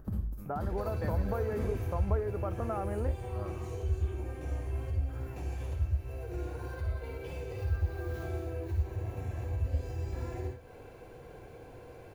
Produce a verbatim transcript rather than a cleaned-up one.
దాన్ని కూడా తొంభై ఐదు తొంభై ఐదు పర్సెంట్ హామీల్ని